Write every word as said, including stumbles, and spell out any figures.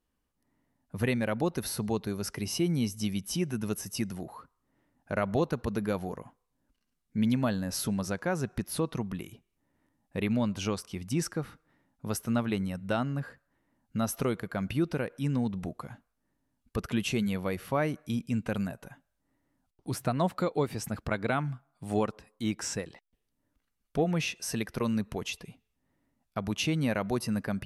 Время работы в субботу и воскресенье с девяти до двадцати двух. Работа по договору. Минимальная сумма заказа пятьсот рублей. Ремонт жестких дисков, восстановление данных, настройка компьютера и ноутбука, подключение Wi-Fi и интернета, установка офисных программ Word и Excel, помощь с электронной почтой, обучение работе на компьютере.